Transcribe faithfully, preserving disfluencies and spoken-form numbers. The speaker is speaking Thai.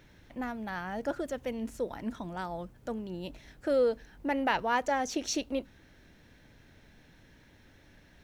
นำนะก็คือจะเป็นสวนของเราตรงนี้คือมันแบบว่าจะชิคๆนิด